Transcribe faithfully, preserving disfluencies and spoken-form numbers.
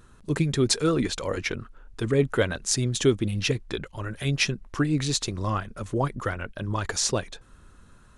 Looking to its earliest origin, the red granite seems to have been injected on an ancient pre-existing line of white granite and mica slate.